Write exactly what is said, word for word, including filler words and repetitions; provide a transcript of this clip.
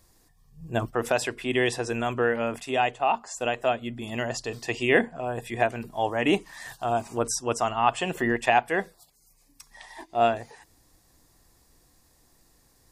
Now, Professor Peters has a number of T I talks that I thought you'd be interested to hear, uh, if you haven't already. Uh, what's what's on option for your chapter? Uh,